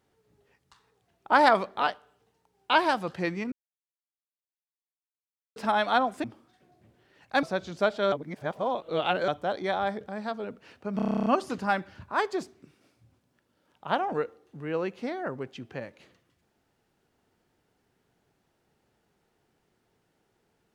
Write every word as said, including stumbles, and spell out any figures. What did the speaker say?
I have I I have opinions. Time I don't think I'm such and such a oh about that. Yeah, I I have it, but most of the time I just I don't re- really care what you pick.